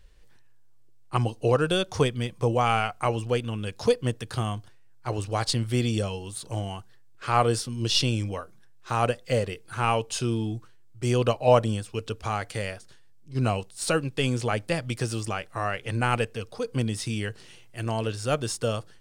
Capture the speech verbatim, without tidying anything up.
I'm going to order the equipment, but while I was waiting on the equipment to come, I was watching videos on how this machine worked, how to edit, how to build an audience with the podcast, you know, certain things like that, because it was like, all right, and now that the equipment is here and all of this other stuff,